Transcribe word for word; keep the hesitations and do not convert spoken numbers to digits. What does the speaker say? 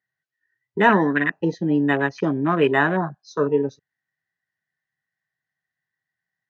La obra es una indagación novelada sobre los